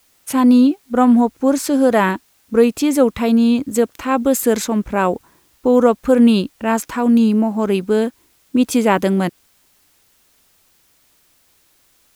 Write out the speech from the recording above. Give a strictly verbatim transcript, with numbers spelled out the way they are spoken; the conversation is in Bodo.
सानि ब्रह्मपुर सोहोरआ ब्रैथि जौथाइनि जोबथा बोसोर समफ्राव पौरवफोरनि राजथावनि महरैबो मिथिजादोंमोन।